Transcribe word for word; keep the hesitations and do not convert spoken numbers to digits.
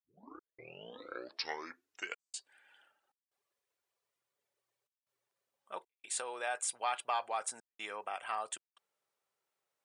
Type this. Okay, so that's watch Bob Watson's video about how to